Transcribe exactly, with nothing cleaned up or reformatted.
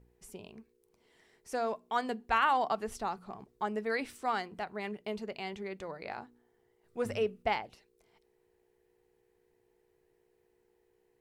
seeing. So on the bow of the Stockholm, on the very front that ran into the Andrea Doria, was a bed.